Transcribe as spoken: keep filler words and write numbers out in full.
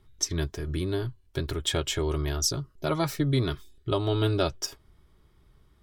ține-te bine pentru ceea ce urmează, dar va fi bine, la un moment dat.